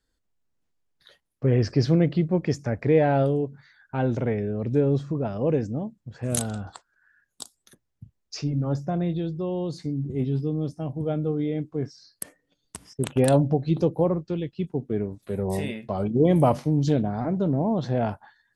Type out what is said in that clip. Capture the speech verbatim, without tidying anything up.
Pues es que es un equipo que está creado alrededor de dos jugadores, ¿no? O sea, si no están ellos dos, si ellos dos no están jugando bien, pues se queda un poquito corto el equipo, pero, pero Sí, va bien, va funcionando, ¿no? O sea,